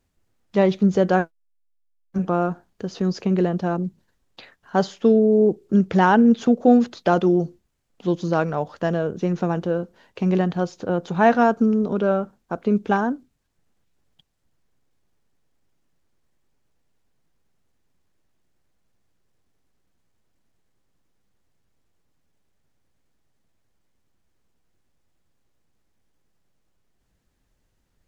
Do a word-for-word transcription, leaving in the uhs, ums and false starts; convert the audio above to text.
Ja, ich bin sehr dankbar, dass wir uns kennengelernt haben. Hast du einen Plan in Zukunft, da du sozusagen auch deine Seelenverwandte kennengelernt hast, äh, zu heiraten oder habt ihr einen Plan?